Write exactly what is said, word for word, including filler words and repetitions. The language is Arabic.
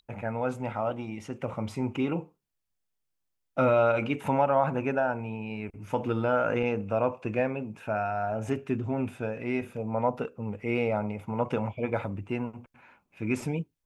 كان وزني حوالي ستة وخمسين كيلو. آه، جيت في مرة واحدة كده يعني بفضل الله ايه ضربت جامد فزدت دهون في ايه في مناطق ايه يعني في مناطق محرجة حبتين في جسمي.